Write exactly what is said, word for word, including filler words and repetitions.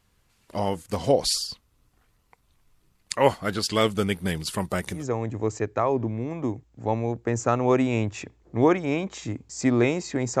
of the horse. Oh, I just love the nicknames from back in the... Onde você está ou do mundo, vamos pensar no Oriente. No Oriente, silêncio em